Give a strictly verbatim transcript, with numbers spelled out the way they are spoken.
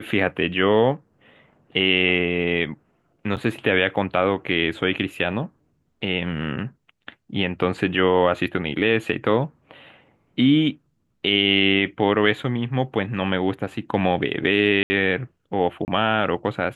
Fíjate, yo eh, no sé si te había contado que soy cristiano, em, y entonces yo asisto a una iglesia y todo. Y eh, por eso mismo, pues no me gusta así como beber o fumar o cosas